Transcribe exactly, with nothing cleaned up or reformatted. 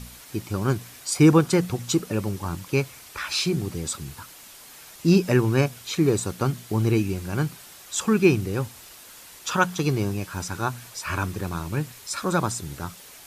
이태원은 세 번째 독집 앨범과 함께 다시 무대에 섭니다. 이 앨범에 실려 있었던 오늘의 유행가는 솔개인데요. 철학적인 내용의 가사가 사람들의 마음을 사로잡았습니다.